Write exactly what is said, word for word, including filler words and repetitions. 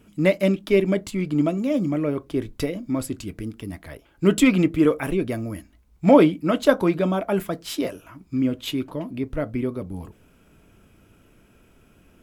Ne en ker matiyo higni mang'eny maloyo ker te mosetiyo e piny Kenya kae. Notiyo higni piero ariyo gi ang'wen. Moi nochako higa mar aluf achiel mia ochiko gi piero abiriyo gaboro.